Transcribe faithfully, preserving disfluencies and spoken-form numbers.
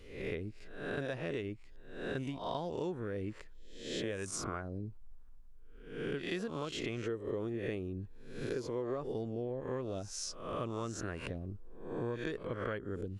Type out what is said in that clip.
ache, and the headache, and the all-over ache, she added, smiling. There isn't much danger of growing pain because of a ruffle more or less on one's nightgown, or a bit of bright ribbon.